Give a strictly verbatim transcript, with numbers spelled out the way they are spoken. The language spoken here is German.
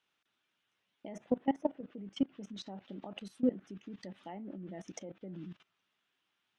Er ist Professor für Politikwissenschaft am Otto-Suhr-Institut der Freien Universität Berlin.